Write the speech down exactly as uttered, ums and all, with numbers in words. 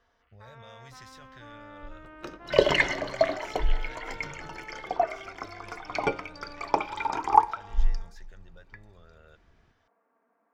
Ouais, ben oui, c'est sûr que euh, c'est un peu merci en fait. Euh, c'est des bateaux espadons, euh, il faut, faut être allégé, donc c'est comme des bateaux. euh,